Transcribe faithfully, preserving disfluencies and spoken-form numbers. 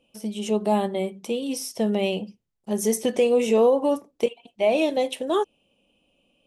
Gosta de jogar, né? Tem isso também. Às vezes tu tem o jogo, tem a ideia, né? Tipo, nossa,